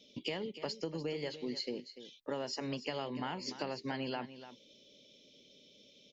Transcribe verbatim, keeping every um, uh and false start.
Miquel, pastor d'ovelles vull ser, però de Sant Miquel al març que les mani l'amo.